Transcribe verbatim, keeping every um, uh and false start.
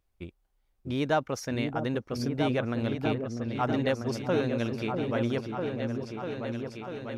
ഗീതാ പ്രസ്സിന് അതിൻ്റെ പ്രസിദ്ധീകരണങ്ങൾക്ക് അതിൻ്റെ പുസ്തകങ്ങൾക്ക് വലിയ